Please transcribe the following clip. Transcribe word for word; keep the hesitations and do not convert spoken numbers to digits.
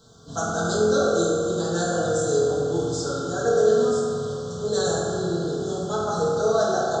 departamento eh, que ganaron ese concurso. Y ahora tenemos una, un, unos mapas de toda la